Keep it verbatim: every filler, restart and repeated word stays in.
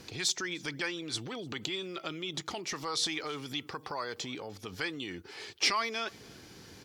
History: The Games will begin amid controversy over the propriety of the venue. China